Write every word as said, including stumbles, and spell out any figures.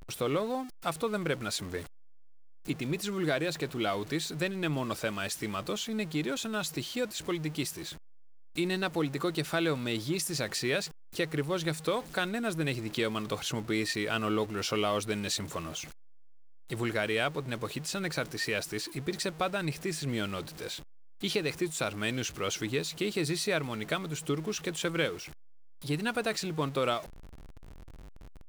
Στο λόγο, αυτό δεν πρέπει να συμβεί. Η τιμή της Βουλγαρίας και του λαού της δεν είναι μόνο θέμα αισθήματος, είναι κυρίως ένα στοιχείο της πολιτικής της. Είναι ένα πολιτικό κεφάλαιο μεγίστης αξίας και ακριβώς γι' αυτό κανένας δεν έχει δικαίωμα να το χρησιμοποιήσει αν ολόκληρος ο λαός δεν είναι σύμφωνος. Η Βουλγαρία από την εποχή της ανεξαρτησίας της υπήρξε πάντα ανοιχτή στις μειονότητες. Είχε δεχτεί τους Αρμένιους πρόσφυγες και είχε ζήσει αρμονικά με τους Τούρκους και τους Εβραίους. Γιατί να πετάξει λοιπόν τώρα